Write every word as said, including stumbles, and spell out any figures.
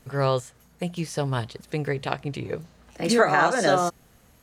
Girls, thank you so much. It's been great talking to you. Thanks You're for having awesome. us.